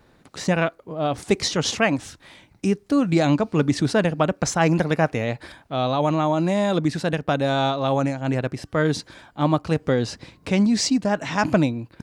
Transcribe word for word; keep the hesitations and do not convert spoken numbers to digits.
secara uh, fix your strength itu dianggap lebih susah daripada pesaing terdekat ya. Uh, lawan-lawannya lebih susah daripada lawan yang akan dihadapi Spurs sama Clippers. Can you see that happening